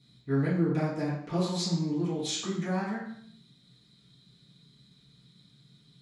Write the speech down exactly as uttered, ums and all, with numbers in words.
You remember about that puzzlesome little screwdriver?